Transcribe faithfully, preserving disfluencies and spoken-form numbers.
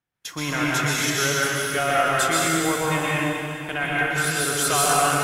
Between our two strips, we've got our two more pin-in connectors that are soldered